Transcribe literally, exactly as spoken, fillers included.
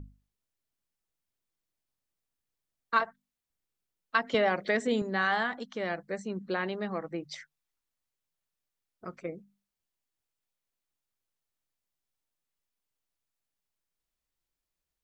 A, a quedarte sin nada y quedarte sin plan y mejor dicho. Ok.